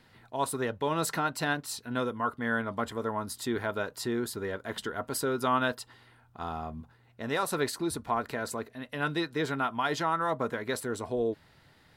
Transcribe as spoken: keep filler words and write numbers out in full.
Also, they have bonus content. I know that Mark Maron and a bunch of other ones, too, have that, too. So they have extra episodes on it. Um, and they also have exclusive podcasts. like, And, and they, these are not my genre, but I guess there's a whole